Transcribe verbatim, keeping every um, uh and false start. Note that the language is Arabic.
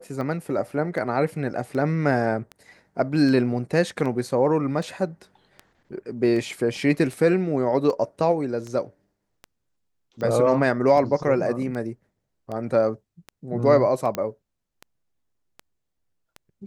زمان في الافلام كان عارف ان الافلام آه، قبل المونتاج كانوا بيصوروا المشهد بش- في شريط الفيلم ويقعدوا يقطعوا ويلزقوا بحيث ان هم اه يعملوها على البقرة بالظبط. القديمة دي. فانت الموضوع مم. يبقى اصعب اوي.